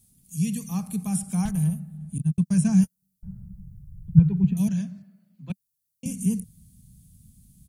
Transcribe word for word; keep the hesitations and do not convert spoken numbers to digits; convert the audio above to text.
ये जो आपके पास कार्ड है ये ना तो पैसा है ना तो कुछ और है, बल्कि एक